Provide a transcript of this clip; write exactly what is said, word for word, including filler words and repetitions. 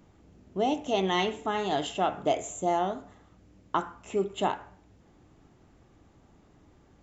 where can I find a shop that sell Accucheck